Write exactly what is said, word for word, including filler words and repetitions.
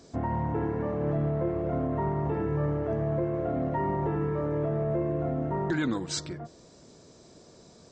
Калиновский.